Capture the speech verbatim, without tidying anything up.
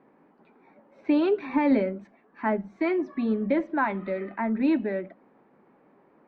Saint Helens has since been dismantled and rebuilt.